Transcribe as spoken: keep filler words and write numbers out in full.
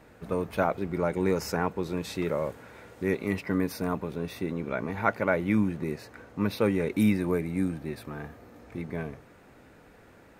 those chops. It'd be like little samples and shit, or little instrument samples and shit, and you be like, man, how could I use this? I'm gonna show you an easy way to use this, man. Keep going.